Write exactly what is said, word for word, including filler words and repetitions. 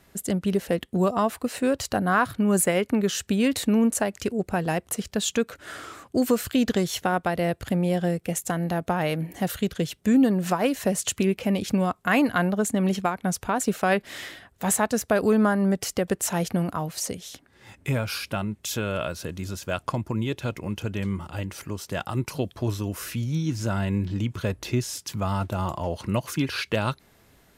Ist in Bielefeld uraufgeführt, danach nur selten gespielt. Nun zeigt die Oper Leipzig das Stück. Uwe Friedrich war bei der Premiere gestern dabei. Herr Friedrich, Bühnenweihfestspiel kenne ich nur ein anderes, nämlich Wagners Parsifal. Was hat es bei Ullmann mit der Bezeichnung auf sich? Er stand, als er dieses Werk komponiert hat, unter dem Einfluss der Anthroposophie. Sein Librettist war da auch noch viel stärker